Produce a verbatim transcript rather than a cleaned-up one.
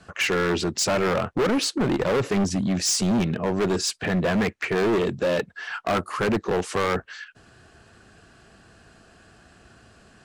structures, et cetera. What are some of the other things that you've seen over this pandemic period that are critical for